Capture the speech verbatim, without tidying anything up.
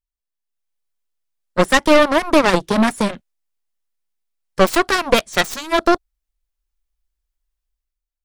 お酒を飲んではいけません。図書館で写真を撮って